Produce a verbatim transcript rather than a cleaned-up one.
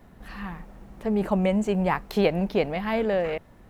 ค่ะถ้ามีคอมเมนต์จริงอยากเขียนเขียนไว้ให้เลย